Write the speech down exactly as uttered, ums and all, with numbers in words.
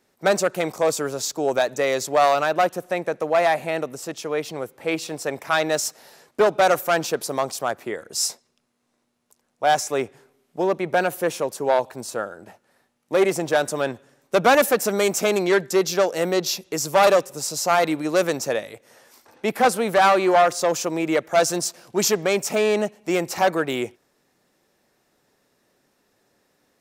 Mentor came closer as a school that day as well, and I'd like to think that the way I handled the situation with patience and kindness built better friendships amongst my peers. Lastly, will it be beneficial to all concerned? Ladies and gentlemen, the benefits of maintaining your digital image is vital to the society we live in today. Because we value our social media presence, we should maintain the integrity